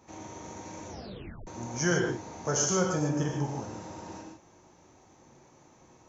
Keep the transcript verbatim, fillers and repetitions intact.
Джой, пошла ты на три буквы.